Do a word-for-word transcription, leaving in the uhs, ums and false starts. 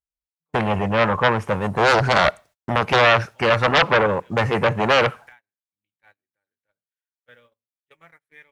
Con el dinero lo comes también, te digo, o sea, no quieras, quieras o no, pero necesitas dinero. Vital, vital, vital, vital. Pero yo me refiero